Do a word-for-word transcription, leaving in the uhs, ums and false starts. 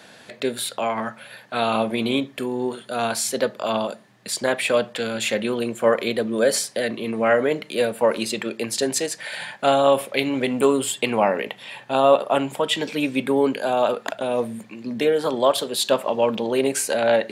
Objectives are uh, we need to uh, set up a snapshot uh, scheduling for A W S and environment uh, for E C two instances uh, in Windows environment. Uh, unfortunately, we don't uh, uh, there is a lots of stuff about the Linux uh,